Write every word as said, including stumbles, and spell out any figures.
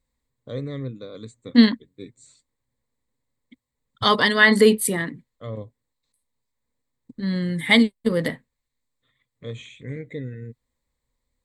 تعالي نعمل آه، لستة امم بالديتس. اه، بانواع الديتس يعني. اه امم حلو ده. ماشي، ممكن